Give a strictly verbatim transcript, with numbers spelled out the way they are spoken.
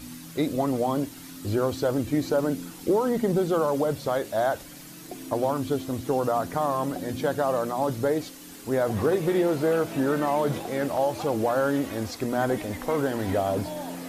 eight one one, zero seven two seven, or you can visit our website at alarm system store dot com and check out our knowledge base. We have great videos there for your knowledge, and also wiring and schematic and programming guides